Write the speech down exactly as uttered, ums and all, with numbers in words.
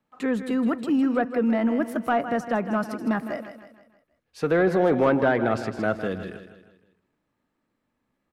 doctors do? What do you recommend? What's the best diagnostic method? So there is only one diagnostic method.